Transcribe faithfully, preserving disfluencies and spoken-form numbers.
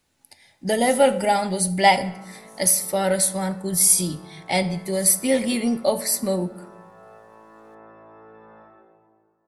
The level ground was black as far as one could see, and it was still giving off smoke.